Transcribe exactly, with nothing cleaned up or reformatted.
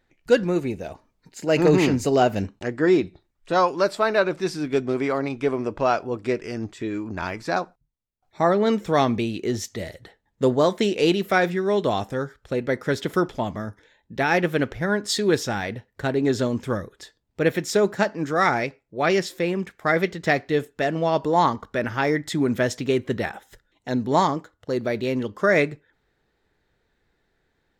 Good movie, though. It's like mm-hmm. Ocean's Eleven. Agreed. So let's find out if this is a good movie. Arnie, give him the plot. We'll get into Knives Out. Harlan Thrombey is dead. The wealthy eighty-five-year-old author, played by Christopher Plummer, died of an apparent suicide, cutting his own throat. But if it's so cut and dry, why has famed private detective Benoit Blanc been hired to investigate the death? And Blanc, played by Daniel Craig,